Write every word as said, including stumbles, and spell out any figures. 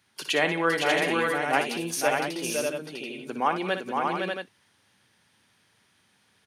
January ninth, nineteen seventeen, the monument, the monument